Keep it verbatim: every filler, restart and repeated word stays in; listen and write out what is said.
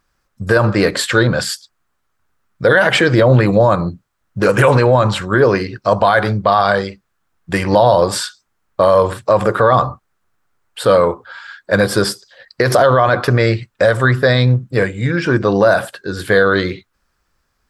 them the extremists, they're actually the only one, the, the only ones really abiding by the laws of of the Quran. So, and it's just, it's ironic to me. Everything, you know, usually the left is very